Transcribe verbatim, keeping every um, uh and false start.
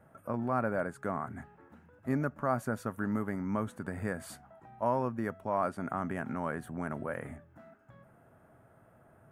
a lot of that is gone. In the process of removing most of the hiss, all of the applause and ambient noise went away.